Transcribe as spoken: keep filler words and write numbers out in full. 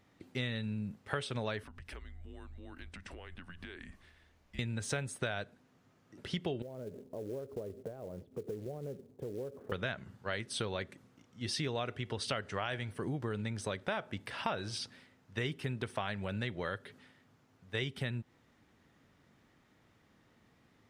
in personal life are becoming more and more intertwined every day, in the sense that people wanted a work-life balance, but they wanted to work for them, right? So like you see a lot of people start driving for Uber and things like that because they can define when they work. They can